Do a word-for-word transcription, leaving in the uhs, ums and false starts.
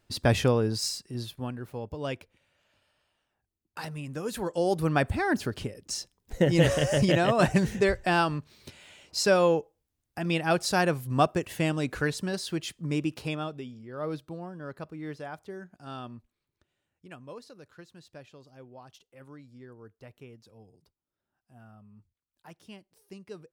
special is is wonderful. But like, I mean, those were old when my parents were kids. You know, you know, and they're um, so. I mean, outside of Muppet Family Christmas, which maybe came out the year I was born or a couple years after, um, you know, most of the Christmas specials I watched every year were decades old. Um, I can't think of